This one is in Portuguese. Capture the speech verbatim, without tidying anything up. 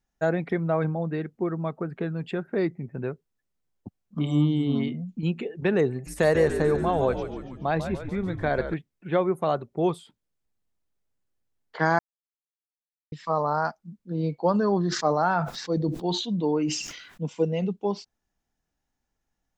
tentaram incriminar o irmão dele por uma coisa que ele não tinha feito, entendeu? E, Uhum. e que- beleza, de série essa aí é uma ótima. Mas de filme, cara, tu, tu já ouviu falar do Poço? Cara, de falar. E quando eu ouvi falar, foi do Poço dois. Não foi nem do Poço.